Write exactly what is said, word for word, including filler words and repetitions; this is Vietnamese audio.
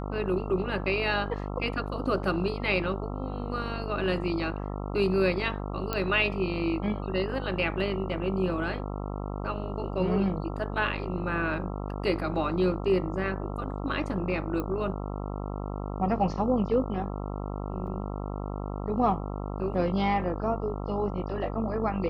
Ơ, đúng đúng là cái, a, cái th phẫu thuật thẩm mỹ này nó cũng, ơ, gọi là gì nhỉ? Tùy người nhá, có người may thì Ừm. đấy rất là đẹp lên đẹp lên nhiều đấy. Xong cũng có người Ừm. chỉ thất bại mà kể cả bỏ nhiều tiền ra cũng vẫn mãi chẳng đẹp được luôn. Mà nó còn xấu hơn trước nữa. Ừm. Đúng hông? Đúng. Rồi nha, rồi có tui tui thì tui lại có một cái quan điểm